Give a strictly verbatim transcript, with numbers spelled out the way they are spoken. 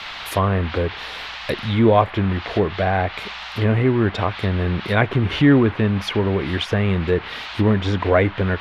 fine. But you often report back, you know, hey, we were talking, and, and I can hear within sort of what you're saying that you weren't just griping or